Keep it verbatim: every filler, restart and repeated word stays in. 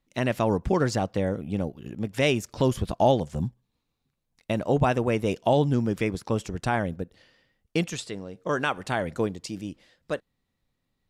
N F L reporters out there, you know, McVay's close with all of them. And, oh, by the way, they all knew McVay was close to retiring. But interestingly, or not retiring, going to T V. But